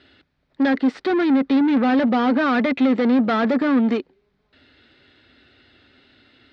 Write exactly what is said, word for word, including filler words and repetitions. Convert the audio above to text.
నాకిష్టమైన టీం ఇవాళ బాగా ఆడట్లేదని బాధగా ఉంది.